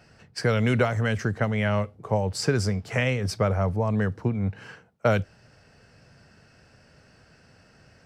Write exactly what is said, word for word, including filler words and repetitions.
He's got a new documentary coming out called Citizen K. It's about how Vladimir Putin uh,